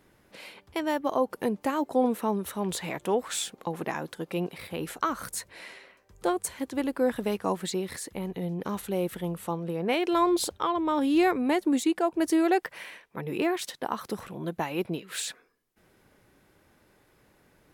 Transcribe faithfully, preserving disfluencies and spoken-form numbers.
En we hebben ook een taalcolumn van Frans Hertogs over de uitdrukking geef acht. Dat, het willekeurige weekoverzicht en een aflevering van Leer Nederlands. Allemaal hier, met muziek ook natuurlijk. Maar nu eerst de achtergronden bij het nieuws.